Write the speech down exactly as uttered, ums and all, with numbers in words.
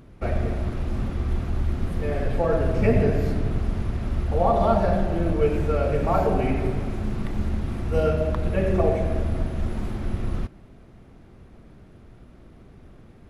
And as far as attendance, a lot of that has to do with, uh, in my belief, the today's culture.